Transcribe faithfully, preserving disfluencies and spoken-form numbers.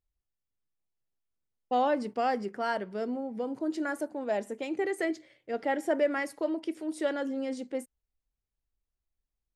Pode, pode, claro. Vamos, vamos continuar essa conversa, que é interessante. Eu quero saber mais como que funcionam as linhas de pesquisa.